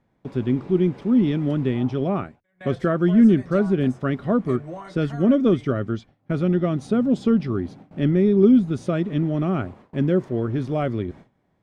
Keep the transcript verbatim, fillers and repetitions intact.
including three in one day in July. Bus Driver Union President Frank Harper says one of those drivers has undergone several surgeries and may lose the sight in one eye, and therefore his livelihood.